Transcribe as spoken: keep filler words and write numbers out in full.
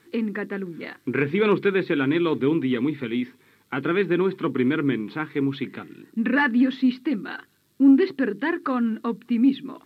en Cataluña. Reciban ustedes el anhelo de un día muy feliz a través de nuestro primer mensaje musical. Radio Sistema, un despertar con optimismo.